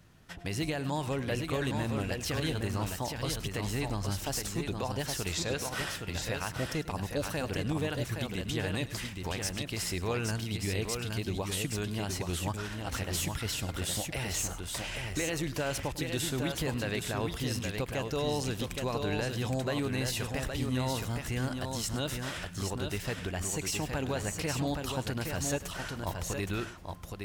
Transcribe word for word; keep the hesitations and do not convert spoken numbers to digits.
mais également vol d'alcool et même la tirelire des enfants hospitalisés dans un fast-food border sur les chaises. Une affaire racontée par nos confrères de la Nouvelle République des Pyrénées. Pour expliquer ces vols, l'individu a expliqué devoir subvenir à ses besoins après la suppression de son R S A. Les résultats sportifs de ce week-end avec la reprise du top quatorze, victoire de l'Aviron Bayonnais sur Perpignan vingt et un à dix-neuf, lourde défaite de la section paloise à Clermont trente-neuf à sept en Pro D deux.